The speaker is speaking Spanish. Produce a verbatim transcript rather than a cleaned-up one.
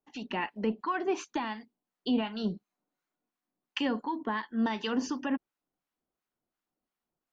Geográfica de Kurdistán iraní, que ocupa mayor superficie.